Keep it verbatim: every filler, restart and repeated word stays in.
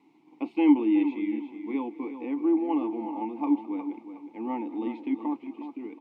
Assembly issues, we'll put every one of them on a host weapon and run at least two cartridges through it.